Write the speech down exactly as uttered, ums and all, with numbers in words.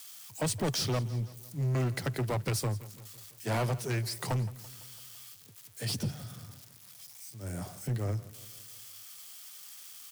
Ostblock-Schlampen-Müllkacke war besser. Ja, was, ey, komm. Echt. Naja, egal.